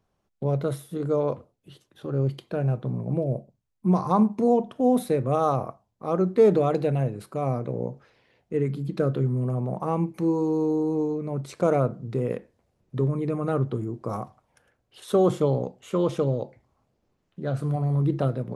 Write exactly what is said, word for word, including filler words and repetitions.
私がひそれを引きたいなと思うのが、もう、まあ、アンプを通せば、ある程度あれじゃないですか、あのエレキギターというものはもうアンプの力でどうにでもなるというか、少々、少々安物のギターでも